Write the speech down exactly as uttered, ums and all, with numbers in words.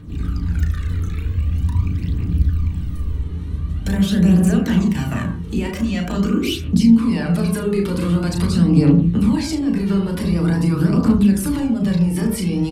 Proszę bardzo, pani kawa. Jak mija podróż? Dziękuję, bardzo lubię podróżować pociągiem. Właśnie nagrywam materiał radiowy o kompleksowej modernizacji linii